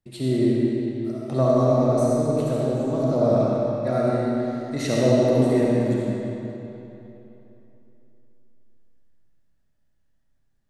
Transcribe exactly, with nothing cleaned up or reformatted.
Ki planlarım arasında o kitabı okumak da var. Yani inşallah onu da okuyabilirim.